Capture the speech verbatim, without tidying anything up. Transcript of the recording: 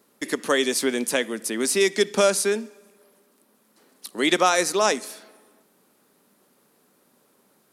We could pray this with integrity. Was he a good person? Read about his life.